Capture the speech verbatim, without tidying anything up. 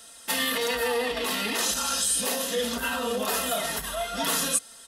Smoking marijuana.